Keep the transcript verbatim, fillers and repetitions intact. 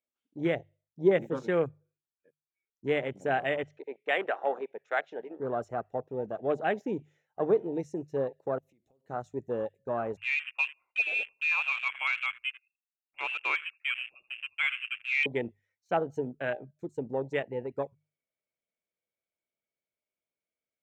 Yeah, yeah, for sure. Yeah, it's uh, it's it gained a whole heap of traction. I didn't realize how popular that was. I actually I went and listened to quite a few podcasts with the guys. And started some uh, put some blogs out there that got